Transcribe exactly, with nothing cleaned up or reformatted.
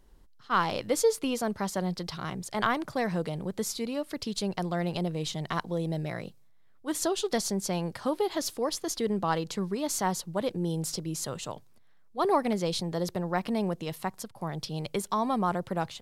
Hi, this is These Unprecedented Times, and I'm Claire Hogan with the Studio for Teaching and Learning Innovation at William and Mary. With social distancing, COVID has forced the student body to reassess what it means to be social. One organization that has been reckoning with the effects of quarantine is Alma Mater Productions.